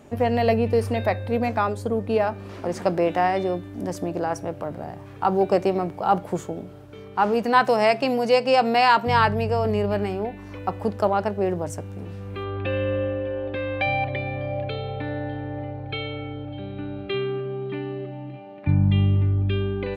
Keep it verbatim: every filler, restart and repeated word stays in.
फिरने लगी तो इसने फैक्ट्री में काम शुरू किया। और इसका बेटा है जो दसवीं क्लास में पढ़ रहा है। अब वो कहती है मैं अब खुश हूँ। अब इतना तो है कि मुझे कि अब मैं अपने आदमी को निर्भर नहीं हूँ, अब खुद कमा कर पेट भर सकती हूँ।